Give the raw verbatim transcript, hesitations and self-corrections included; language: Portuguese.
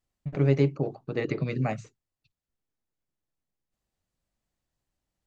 Aproveitei pouco, poderia ter comido mais.